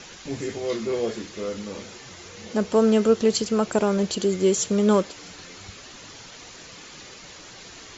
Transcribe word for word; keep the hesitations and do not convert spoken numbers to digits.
напомни выключить макароны через десять минут